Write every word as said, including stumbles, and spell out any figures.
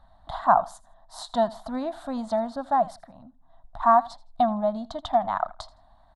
house stood three freezers of ice cream, packed and ready to turn out.